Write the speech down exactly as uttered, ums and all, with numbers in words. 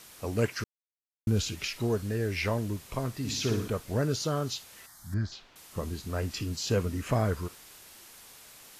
Electrician extraordinaire Jean-Luc Ponty served up Renaissance, this from his nineteen seventy-five